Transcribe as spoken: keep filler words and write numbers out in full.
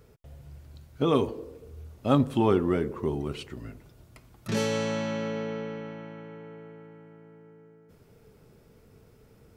Hello, I'm Floyd Red Crow Westerman.